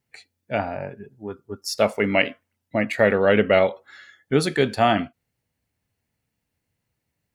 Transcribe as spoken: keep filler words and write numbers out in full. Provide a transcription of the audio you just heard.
uh, with, with stuff we might, might try to write about. It was a good time.